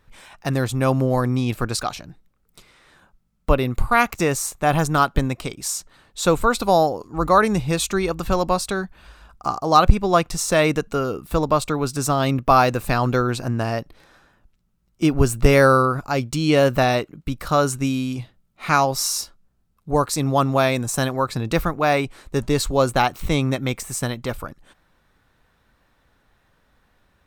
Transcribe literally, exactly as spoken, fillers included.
and there's no more need for discussion. But in practice, that has not been the case. So first of all, regarding the history of the filibuster, uh, a lot of people like to say that the filibuster was designed by the founders and that it was their idea that because the House works in one way and the Senate works in a different way, that this was that thing that makes the Senate different.